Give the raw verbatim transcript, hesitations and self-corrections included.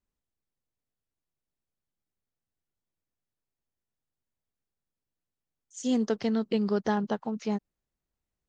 Siento que no tengo tanta confianza.